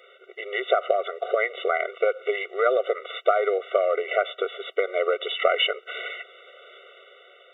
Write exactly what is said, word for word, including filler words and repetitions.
in New South Wales and Queensland that the relevant state authority has to suspend their registration.